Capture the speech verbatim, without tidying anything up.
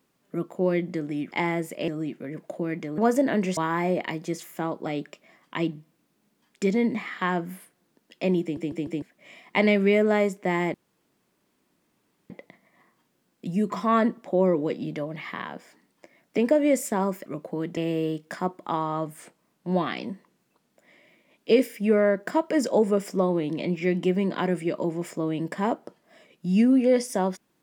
record, delete, as a delete, record, delete. I wasn't understanding why. I just felt like I didn't have anything, think, think, think. And I realized that you can't pour what you don't have. Think of yourself, record a cup of wine. If your cup is overflowing and you're giving out of your overflowing cup, you yourself